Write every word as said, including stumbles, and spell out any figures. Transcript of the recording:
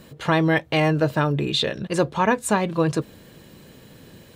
primer and the foundation. Is a product side going to